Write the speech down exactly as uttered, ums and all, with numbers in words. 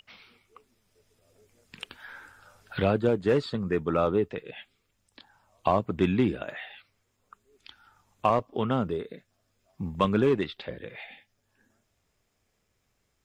राजा जय सिंह दे बुलावे ते आप दिल्ली आए। आप उन्हां दे बंगले विच ठहरे।